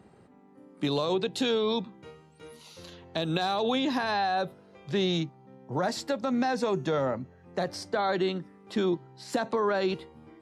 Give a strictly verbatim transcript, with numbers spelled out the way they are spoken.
below the tube. And now we have the rest of the mesoderm that's starting to separate